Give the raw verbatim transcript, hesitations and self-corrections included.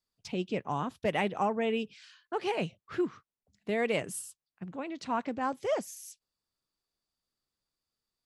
take it off, but I'd already, okay, whew, there it is. I'm going to talk about this.